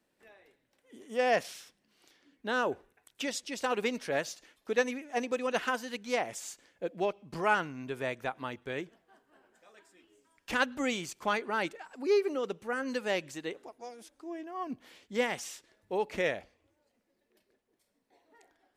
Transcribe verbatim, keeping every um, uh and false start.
Yes. Now, just, just out of interest, could any, anybody want to hazard a guess at what brand of egg that might be? Galaxy. Cadbury's, quite right. We even know the brand of eggs it is. What, what's going on? Yes. Okay.